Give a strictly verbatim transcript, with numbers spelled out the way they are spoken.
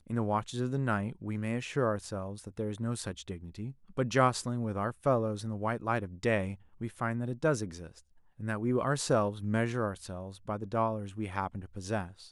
In the watches of the night, we may assure ourselves that there is no such dignity, but jostling with our fellows in the white light of day, we find that it does exist, and that we ourselves measure ourselves by the dollars we happen to possess.